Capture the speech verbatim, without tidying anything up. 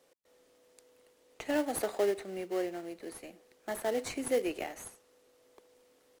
چرا واسه خودتون میبرین و میدوزین؟ مسئله چیز دیگه است.